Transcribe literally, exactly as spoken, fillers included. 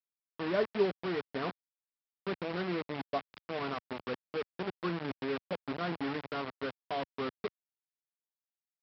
Yeah, you're free account. Click on any of these buttons, sign up already. It's going to bring you here, copy your name, your email address, password.